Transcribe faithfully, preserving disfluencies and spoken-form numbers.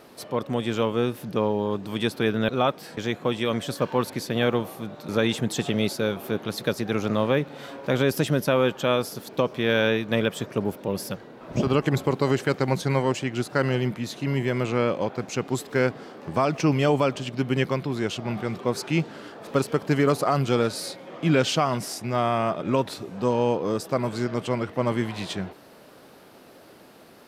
Sport młodzieżowy do dwudziestu jeden lat. Jeżeli chodzi o Mistrzostwa Polski seniorów, zajęliśmy trzecie miejsce w klasyfikacji drużynowej. Także jesteśmy cały czas w topie najlepszych klubów w Polsce. Przed rokiem sportowy świat emocjonował się Igrzyskami Olimpijskimi. Wiemy, że o tę przepustkę walczył, miał walczyć, gdyby nie kontuzja, Szymon Piątkowski. W perspektywie Los Angeles, ile szans na lot do Stanów Zjednoczonych panowie widzicie?